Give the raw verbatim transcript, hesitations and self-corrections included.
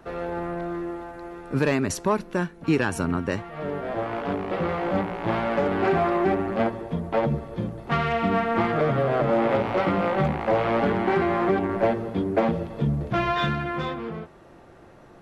Vreme sporta i razonode.